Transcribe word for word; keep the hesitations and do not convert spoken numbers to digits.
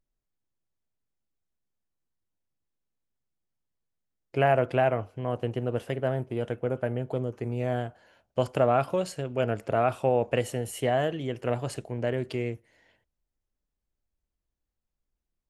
Claro, claro, no, te entiendo perfectamente. Yo recuerdo también cuando tenía dos trabajos, eh, bueno, el trabajo presencial y el trabajo secundario que